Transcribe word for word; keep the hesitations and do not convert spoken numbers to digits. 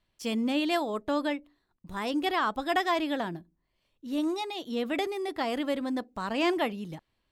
ചെന്നൈയിലെ ഓട്ടോകൾ ഭയങ്കര അപകടകാരികളാണ്. എങ്ങനെ എവിടെ നിന്ന് കയറിവരുമെന്ന് പറയാൻ കഴിയില്ല.